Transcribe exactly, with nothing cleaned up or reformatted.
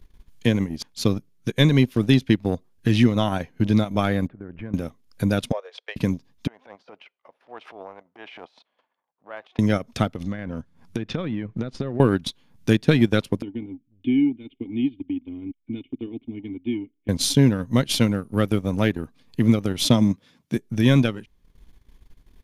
enemies. So the enemy for these people is you and I, who did not buy into their agenda. And that's why they speak in doing things such a forceful and ambitious, ratcheting up type of manner. They tell you, that's their words, they tell you that's what they're going to do, that's what needs to be done, and that's what they're ultimately going to do, and sooner, much sooner rather than later, even though there's some, the, the end of it